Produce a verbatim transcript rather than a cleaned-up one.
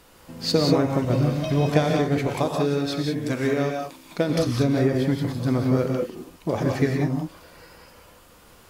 السلام عليكم. بعدا الواقعة اللي باش وقعت سميتها الدرية كانت خدامة، هي سميتها خدامة في واحد الفيرما،